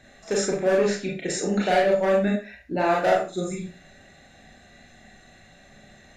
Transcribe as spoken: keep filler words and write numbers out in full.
des Gebäudes gibt es Umkleideräume, Lager sowie